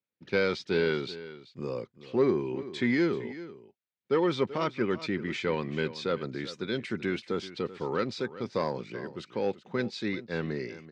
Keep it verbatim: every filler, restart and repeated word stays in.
Test is the clue to you. There was a popular T V show in the mid seventies that introduced us to forensic pathology. It was called Quincy M E.